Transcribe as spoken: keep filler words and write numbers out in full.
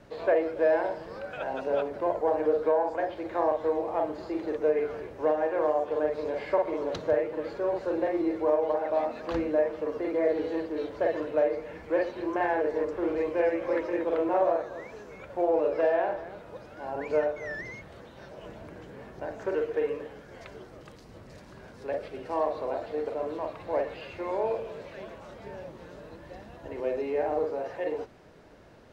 Stayed there, and uh, we've got one who has gone. Bletchley Castle unseated the rider after making a shocking mistake. It's still Sir Ladies well by about three lengths from Big Ed is into second place. Rescue Man is improving very quickly. We've got another faller there, and uh, that could have been Bletchley Castle actually, but I'm not quite sure. Anyway, the others are heading